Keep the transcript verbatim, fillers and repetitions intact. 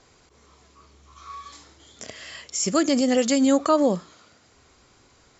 сегодня день рождения у кого